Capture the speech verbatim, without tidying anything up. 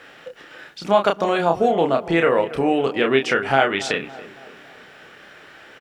Sitten mä oon kattonut ihan hulluna Peter O'Toole ja Richard Harrisin